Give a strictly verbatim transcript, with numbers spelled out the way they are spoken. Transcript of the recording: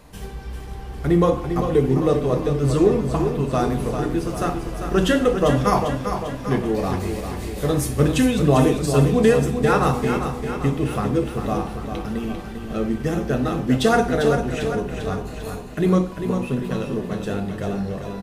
आणि मग आपल्या गुरुला तो अत्यंत जवळून पाहत होता आणि प्रकृतीचा प्रचंड प्रभाव प्लेटोवर आहे. कारण व्हर्च्यू इज नॉलेज, सद्गुण हे ज्ञान आहे हे तो सांगत होता आणि विद्यार्थ्यांना विचार करायला शिकवत होता. आणि मग आणि मग संख्या लोकांच्या निकालामुळे